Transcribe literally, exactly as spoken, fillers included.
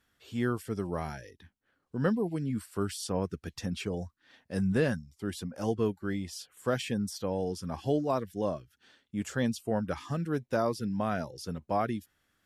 Here for the ride. Remember when you first saw the potential? And then, through some elbow grease, fresh installs, and a whole lot of love, you transformed one hundred thousand miles in a body